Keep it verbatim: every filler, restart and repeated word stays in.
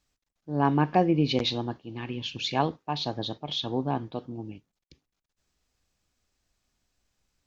La mà que dirigeix la maquinària social passa desapercebuda en tot moment.